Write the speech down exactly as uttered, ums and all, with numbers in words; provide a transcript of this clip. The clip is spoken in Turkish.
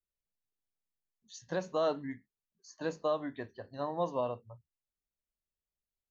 Stres daha büyük. Stres daha büyük etken. İnanılmaz baharatlı.